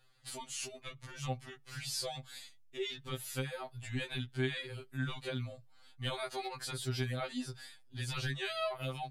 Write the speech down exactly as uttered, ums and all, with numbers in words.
sont de plus en plus puissants et ils peuvent faire du N L P localement. Mais en attendant que ça se généralise, les ingénieurs inventent